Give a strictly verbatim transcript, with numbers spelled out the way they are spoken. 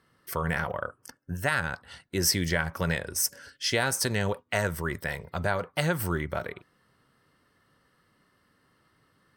for an hour. That is who Jacqueline is. She has to know everything about everybody.